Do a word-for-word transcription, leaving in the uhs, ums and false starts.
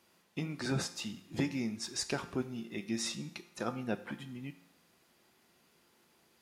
Ingsosti, Wiggins, Scarponi et Gesink terminent à plus d'une minute.